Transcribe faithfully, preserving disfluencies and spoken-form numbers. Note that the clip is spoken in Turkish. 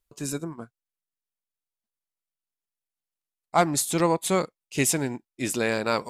İzledin mi? Abi mister Robot'u kesin in- izle yani abi.